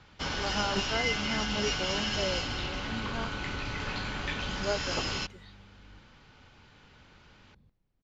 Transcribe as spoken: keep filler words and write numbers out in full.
bahabwa inka muri gahunda ya Girinka badafite